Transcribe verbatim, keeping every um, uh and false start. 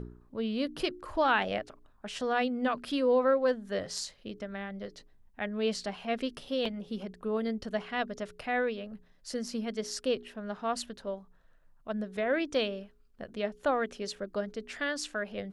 Will you keep quiet, or shall I knock you over with this?" he demanded, and raised a heavy cane he had grown into the habit of carrying since he had escaped from the hospital, on the very day that the authorities were going to transfer him